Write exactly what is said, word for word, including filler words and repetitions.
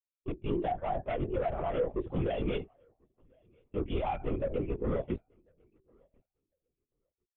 कि तीन चार पाँच तारीख के बाद हमारे ऑफिस खुल जाएंगे, क्योंकि आप दिन का दिन के पूरे ऑफिस